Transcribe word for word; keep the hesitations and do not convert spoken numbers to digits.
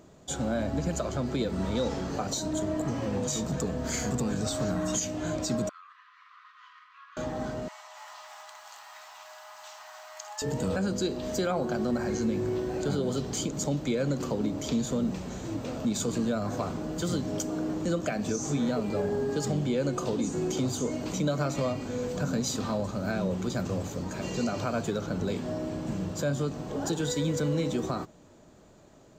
纯爱那天早上不也没有把持住？我听不懂，不懂你在说哪题，记不得，记不得。但是最最让我感动的还是那个，就是我是听从别人的口里听说你说出这样的话，就是那种感觉不一样，你知道吗？就从别人的口里听说，听到他说他很喜欢我，很爱我，不想跟我分开，就哪怕他觉得很累。虽然说这就是印证那句话。